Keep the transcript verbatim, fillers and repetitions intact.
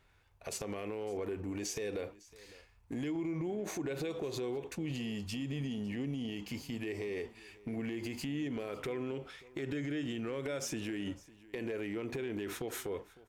asamano wada duni seeda lewru ndu fuɗata ko so waktuji jeeɗiɗi joni e kikide he ngule kiki ma tolno e degré ji nogas joyi e nder yontere nde fof